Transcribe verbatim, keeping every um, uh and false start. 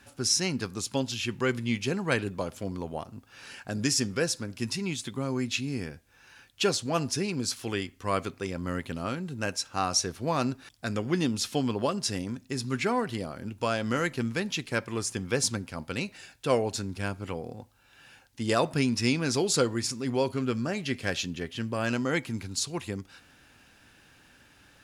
percent of the sponsorship revenue generated by Formula One, and this investment continues to grow each year. Just one team is fully privately American-owned, and that's Haas F one, and the Williams Formula One team is majority-owned by American venture capitalist investment company Dorilton Capital. The Alpine team has also recently welcomed a major cash injection by an American consortium